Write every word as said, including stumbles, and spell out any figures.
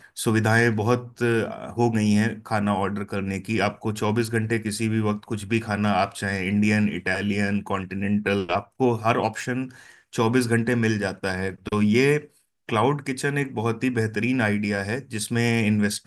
सुविधाएं बहुत अ, हो गई हैं खाना ऑर्डर करने की। आपको चौबीस घंटे किसी भी वक्त कुछ भी खाना आप चाहें, इंडियन, इटालियन, कॉन्टिनेंटल, आपको हर ऑप्शन चौबीस घंटे मिल जाता है। तो ये क्लाउड किचन एक बहुत ही बेहतरीन आइडिया है जिसमें इन्वेस्ट